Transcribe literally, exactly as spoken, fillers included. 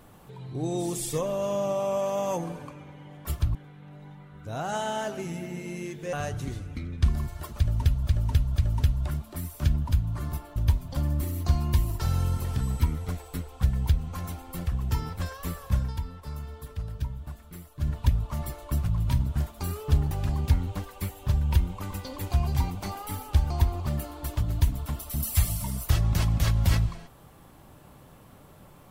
O sol da liberdade